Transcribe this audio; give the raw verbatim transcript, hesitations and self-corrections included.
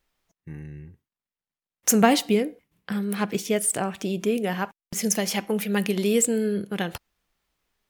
Mhm. Zum Beispiel ähm, habe ich jetzt auch die Idee gehabt, beziehungsweise ich habe irgendwie mal gelesen oder